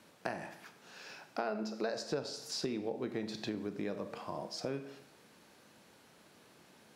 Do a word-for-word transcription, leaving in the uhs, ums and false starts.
F. And let's just see what we're going to do with the other part. So